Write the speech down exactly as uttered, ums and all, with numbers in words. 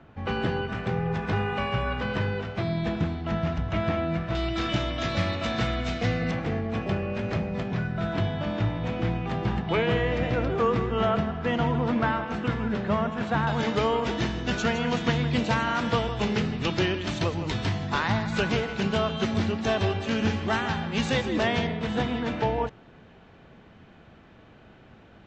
Well, up and over the mountains through the countryside we rode. The train was making time, but for me a bit slow. I asked the head conductor to put the pedal to the ground. He said, man, this ain't important.